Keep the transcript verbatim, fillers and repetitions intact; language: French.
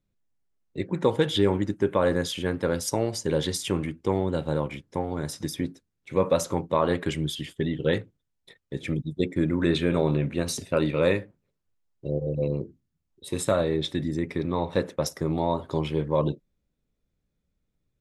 Écoute, en fait, j'ai envie de te parler d'un sujet intéressant, c'est la gestion du temps, la valeur du temps, et ainsi de suite. Tu vois, parce qu'on parlait que je me suis fait livrer, et tu me disais que nous, les jeunes, on aime bien se faire livrer. Euh, c'est ça, et je te disais que non, en fait, parce que moi, quand je vais voir le